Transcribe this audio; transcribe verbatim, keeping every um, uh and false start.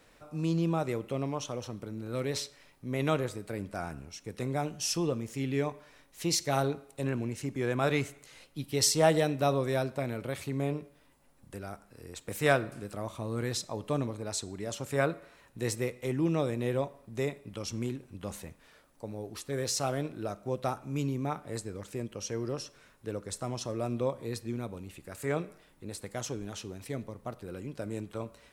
mínima de autónomos a los emprendedores menores de treinta años, que tengan su domicilio fiscal en el municipio de Madrid y que se hayan dado de alta en el régimen de la, eh, especial de trabajadores autónomos de la Seguridad Social desde el uno de enero de dos mil doce. Como ustedes saben, la cuota mínima es de doscientos euros. De lo que estamos hablando es de una bonificación, en este caso de una subvención por parte del Ayuntamiento,